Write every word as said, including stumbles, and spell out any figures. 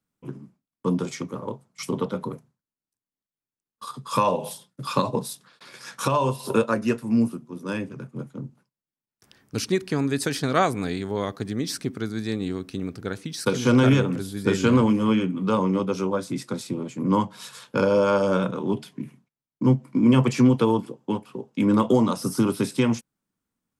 Бондарчука. Вот что-то такое. Хаос. Хаос. Хаос, одет в музыку, знаете, такое. Но Шнитке, он ведь очень разный. Его академические произведения, его кинематографические Совершенно верно. произведения. Совершенно у него, да, у него даже вальс есть красивый очень. Но э, вот, ну, у меня почему-то вот, вот именно он ассоциируется с тем, что